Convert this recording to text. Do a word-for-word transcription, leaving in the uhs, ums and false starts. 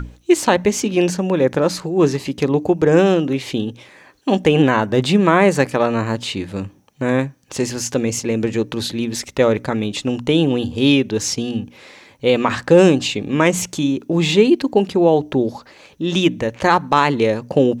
e sai perseguindo essa mulher pelas ruas e fica elucubrando, enfim. Não tem nada demais aquela narrativa, né? Não sei se você também se lembra de outros livros que, teoricamente, não tem um enredo, assim, é, marcante, mas que o jeito com que o autor lida, trabalha com o